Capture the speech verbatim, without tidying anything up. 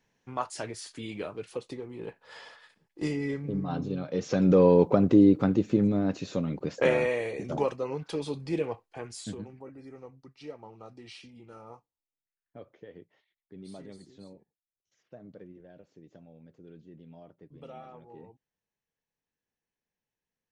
Mazza che sfiga, per farti capire. Ehm, Immagino, essendo quanti, quanti film ci sono in questa, eh, questa- guarda, non te lo so dire, ma penso, Mhm. non voglio dire una bugia, ma una decina. Ok, quindi Sì, immagino che ci sì, sì. sono sempre diverse, diciamo, metodologie di morte, quindi immagino che Bravo.